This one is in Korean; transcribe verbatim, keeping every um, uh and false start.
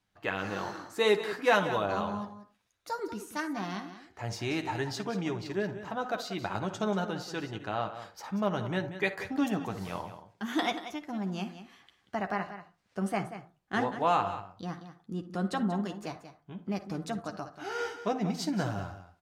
밖에 안 해요. 세일 크게 한 거예요. 어, 좀 비싸네. 당시 다른 시골 미용실은 파마값이 만 오천 원 하던 시절이니까 삼만 원이면 꽤 큰 돈이었거든요. 잠깐만요. 봐라 봐라. 동생. 어? 와, 와. 야, 니 돈 좀 모은 거 있지? 응? 내 돈 좀 꺼둬. 언니 미친나.